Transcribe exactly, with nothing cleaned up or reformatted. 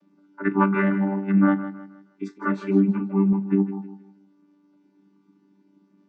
Предлагаемого вина из красивой другой бутылки.